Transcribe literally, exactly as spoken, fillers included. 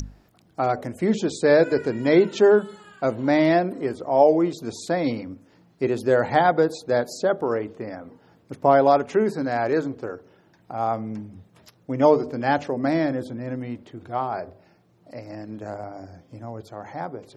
Uh, Confucius said that the nature of man is always the same. It is their habits that separate them. There's probably a lot of truth in that, isn't there? Um, we know that the natural man is an enemy to God. And, uh, you know, it's our habits.